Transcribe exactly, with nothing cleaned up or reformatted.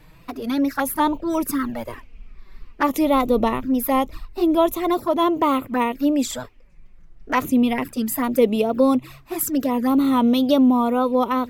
نمیخواستن قورتم بدن. وقتی رعد و برق میزد انگار تن خودم برق برقی میشد. وقتی میرفتیم سمت بیابون حس میکردم همه مارا و